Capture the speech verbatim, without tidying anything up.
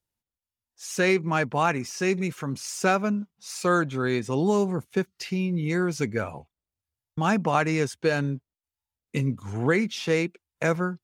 saved my body, saved me from seven surgeries a little over fifteen years ago. My body has been in great shape ever